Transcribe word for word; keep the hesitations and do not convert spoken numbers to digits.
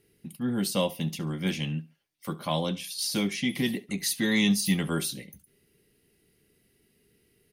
and threw herself into revision for college so she could experience university.